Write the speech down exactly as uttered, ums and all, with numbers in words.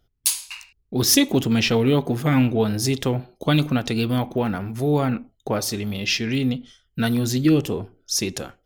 Usiku tumeshauriwa kuvaa nguo nzito kwani kunategemewa kuwa na mvua kwa asilimia ishirini na nyuzi joto sita.